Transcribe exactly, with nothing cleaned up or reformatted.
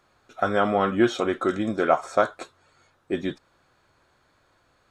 a néanmoins lieu sur les collines de l'Arfak et du